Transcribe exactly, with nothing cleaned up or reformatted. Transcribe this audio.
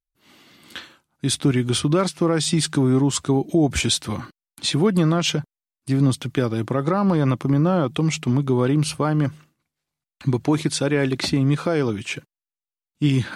истории государства российского и русского общества. Сегодня наша девяносто пятая программа. Я напоминаю о том, что мы говорим с вами об эпохе царя Алексея Михайловича. И